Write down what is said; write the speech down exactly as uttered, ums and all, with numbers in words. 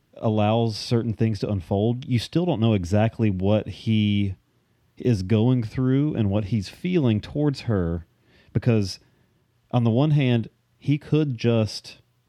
allows certain things to unfold, you still don't know exactly what he is going through and what he's feeling towards her, because on the one hand, he could just